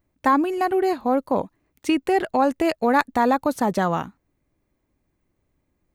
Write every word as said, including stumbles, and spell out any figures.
ᱛᱟᱢᱤᱞᱱᱟᱲᱩ ᱨᱮ ᱦᱚᱲ ᱠᱚ ᱪᱤᱛᱟᱹᱨ ᱚᱞᱛᱮ ᱚᱲᱟᱜ ᱛᱟᱞᱟ ᱠᱚ ᱥᱟᱡᱟᱣᱟ ᱾